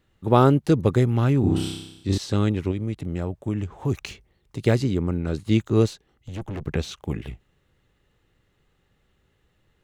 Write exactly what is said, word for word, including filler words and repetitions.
بھگوان تہٕ بہٕ گٔیہِ مایوٗس زِ سٲنۍ رُوۍمٕتۍ مٮ۪وٕ کُلۍ ہوکھۍ تِکیازِ یِمن نٔزدیٖک ٲس یوکلپٹس کُلۍ۔